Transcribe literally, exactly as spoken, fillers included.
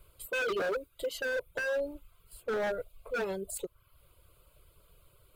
folio to show all four grants.